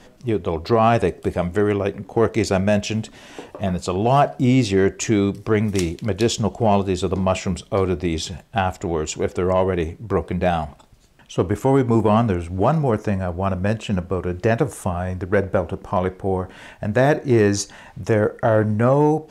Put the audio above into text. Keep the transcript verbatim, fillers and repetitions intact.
You know, they'll dry, they become very light and corky, as I mentioned, and it's a lot easier to bring the medicinal qualities of the mushrooms out of these afterwards if they're already broken down. So before we move on, there's one more thing I want to mention about identifying the red-belted polypore, and that is there are no